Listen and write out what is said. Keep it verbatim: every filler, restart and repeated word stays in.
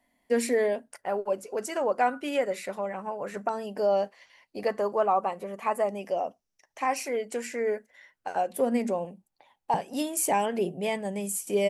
就是，哎，我记我记得我刚毕业的时候，然后我是帮一个一个德国老板，就是他在那个他是就是呃做那种呃音响里面的那些